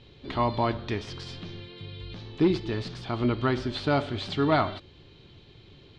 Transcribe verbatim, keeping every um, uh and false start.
carbide discs. These discs have an abrasive surface throughout,